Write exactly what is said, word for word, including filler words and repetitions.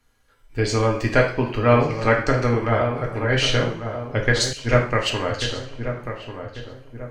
Des de l'entitat cultural tracten de donar a conèixer aquest gran personatge.